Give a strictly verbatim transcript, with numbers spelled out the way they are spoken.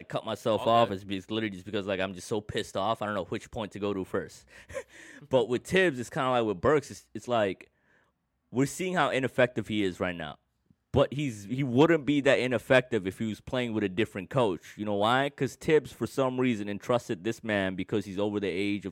I cut myself All off good. It's literally just because like I'm just so pissed off. I don't know which point to go to first. But with Tibbs, it's kind of like with Burks. It's, it's like we're seeing how ineffective he is right now. But he's he wouldn't be that ineffective if he was playing with a different coach. You know why? Because Tibbs, for some reason, entrusted this man because he's over the age of